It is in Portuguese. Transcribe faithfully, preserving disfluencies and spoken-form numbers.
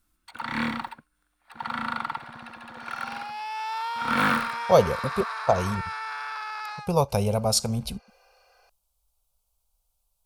Olha, o Pilotaí, o Pilotaí era basicamente